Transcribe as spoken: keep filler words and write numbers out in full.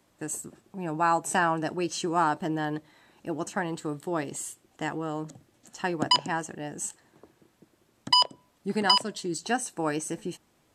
this, you know, wild sound that wakes you up, and then it will turn into a voice that will tell you what the hazard is. You can also choose just voice if you